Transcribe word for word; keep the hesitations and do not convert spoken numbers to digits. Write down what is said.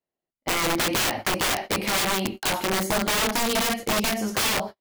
And they get, they get, they kind of, after this little bounty, he gets, he gets his goal.